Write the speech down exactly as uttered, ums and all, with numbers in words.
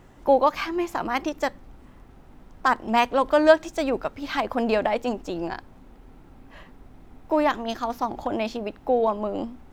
กูก็แค่ไม่สามารถที่จะตัดแม็กแล้วก็เลือกที่จะอยู่กับพี่ไทยคนเดียวได้จริงๆอะกูอยากมีเขาสองคนในชีวิตกูอะมึง